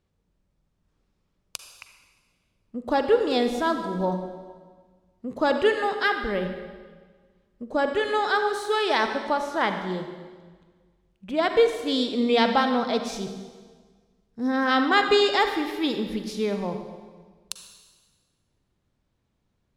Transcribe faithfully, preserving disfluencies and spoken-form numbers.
Nkwadu miɛnsa gu hɔ. Nkwadu no abre. Nkwadu no ahosuo yɛ akokɔsradeɛ. Dua bi si nnuaba no akyi. Nhahama bi afifiri mfikyire hɔ.